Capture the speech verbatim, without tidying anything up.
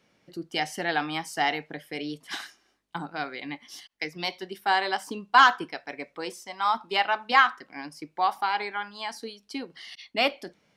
tutti essere la mia serie preferita. Ah, va bene, e smetto di fare la simpatica perché poi se no vi arrabbiate, perché non si può fare ironia su YouTube. Detto